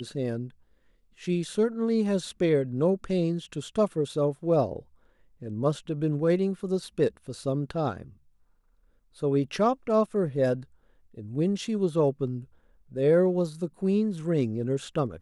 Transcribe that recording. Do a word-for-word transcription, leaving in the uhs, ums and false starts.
his hand, she certainly has spared no pains to stuff herself well, and must have been waiting for the spit for some time. So he chopped off her head, and when she was opened, there was the Queen's ring in her stomach.